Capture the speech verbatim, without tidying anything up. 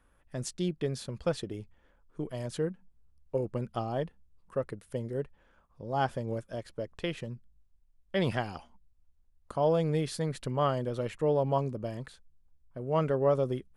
and steeped in simplicity, who answered, open-eyed, crooked-fingered, laughing with expectation, "Anyhow." Calling these things to mind as I stroll among the banks, I wonder whether the